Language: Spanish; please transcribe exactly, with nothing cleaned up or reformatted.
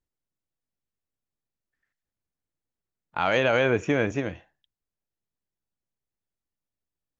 A ver, a ver, decime, decime.